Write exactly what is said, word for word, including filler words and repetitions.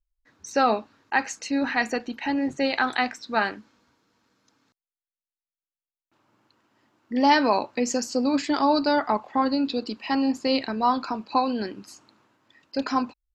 So x two has a dependency on x one. Level is a solution order according to dependency among components. The comp